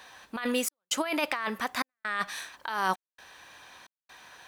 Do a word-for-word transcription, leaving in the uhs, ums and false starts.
มันมีส่วนช่วยในการพัฒนา